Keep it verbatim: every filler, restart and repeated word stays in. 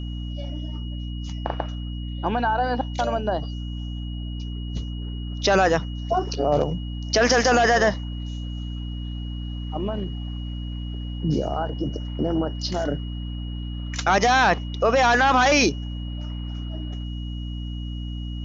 अमन आ रहा है, मेरे बंदा है। चल आजा, आ रहा हूँ। चल चल चल आजा आजा। अमन यार कितने मच्छर। आजा, ओबे आना भाई।